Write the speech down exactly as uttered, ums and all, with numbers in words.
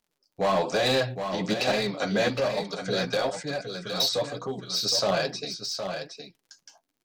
While there, While he became there, a member became of the Philadelphia, Philadelphia Philosophical Society. Society.